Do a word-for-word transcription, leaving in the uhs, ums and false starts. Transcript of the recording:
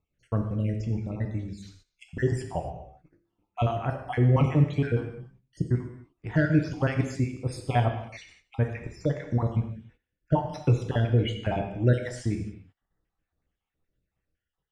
from the nineteen nineties baseball. Uh, I, I want him to, to have his legacy established. I think the second one helps establish that legacy.